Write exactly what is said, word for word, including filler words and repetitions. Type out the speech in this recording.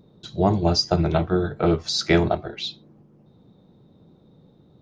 one less than the number of scale numbers.